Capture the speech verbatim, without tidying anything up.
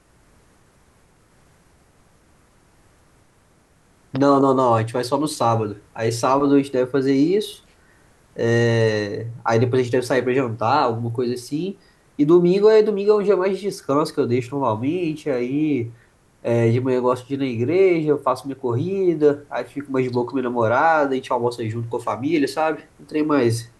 Não, não, não, a gente vai só no sábado. Aí sábado a gente deve fazer isso. é, Aí depois a gente deve sair pra jantar, alguma coisa assim. E domingo é domingo é um dia mais de descanso que eu deixo normalmente. Aí é, de manhã eu gosto de ir na igreja, eu faço minha corrida, aí fico mais de boa com minha namorada, a gente almoça junto com a família, sabe? Não tem mais